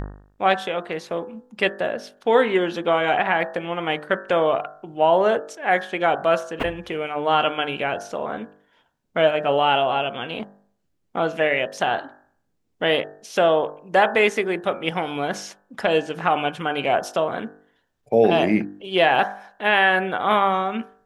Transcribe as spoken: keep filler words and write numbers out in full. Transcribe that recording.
Well, actually, okay, so get this. Four years ago, I got hacked and one of my crypto wallets actually got busted into and a lot of money got stolen. Right? Like a lot, a lot of money. I was very upset. Right? So that basically put me homeless because of how much money got stolen. Uh, Holy. yeah. And um